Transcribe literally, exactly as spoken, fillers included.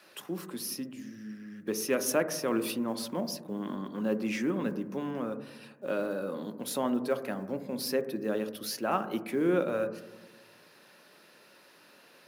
Je trouve que c'est du bah, c'est à ça que sert le financement, c'est qu'on on a des jeux, on a des bons, heu heu, on on sent un auteur qui a un bon concept derrière tout cela et que, heu